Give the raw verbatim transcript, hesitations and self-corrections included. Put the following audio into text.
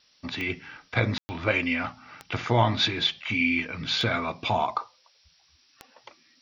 County, Pennsylvania, to Francis G. and Sarah Park.